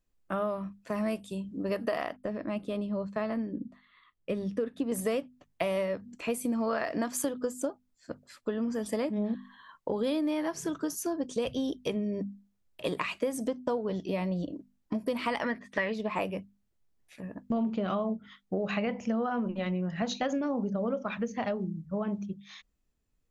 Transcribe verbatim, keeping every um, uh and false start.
اه فهماكي بجد، اتفق معاكي. يعني هو فعلا التركي بالذات آه، بتحسي ان هو نفس القصة في في كل المسلسلات. مم. وغير ان هي نفس القصة، بتلاقي ان الاحداث بتطول، يعني ممكن حلقة ما تطلعيش بحاجة. ف... ممكن اه. وحاجات اللي هو يعني ملهاش لازمة وبيطولوا في أحداثها قوي، هو انت